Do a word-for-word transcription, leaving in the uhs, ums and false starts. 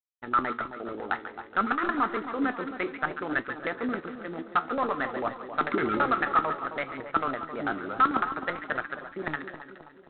Amerikka-luvulle. No nämä on siis tunnetusti, tai tunnetusti ja tunnetusti, mutta kolme vuotta, kolme kautta tehnyt sanoneet vielä samanasta tehtävästä siihen